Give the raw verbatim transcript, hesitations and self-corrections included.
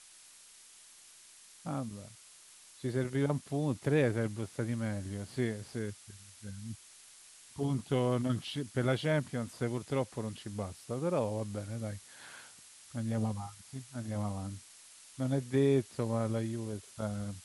Vabbè. Ci serviva un punto, tre sarebbero stati meglio, sì, sì, sì, sì. Un punto non ci- per la Champions purtroppo non ci basta, però va bene, dai, andiamo avanti, andiamo avanti. Non è detto, ma la Juve sta...